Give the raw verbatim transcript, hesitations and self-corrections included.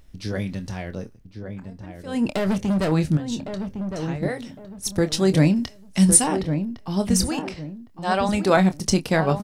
Drained entirely. Drained entirely. Feeling everything that we've mentioned. Everything that tired, we've spiritually drained, and sad. Drained all this week. Not only do I have to take care of a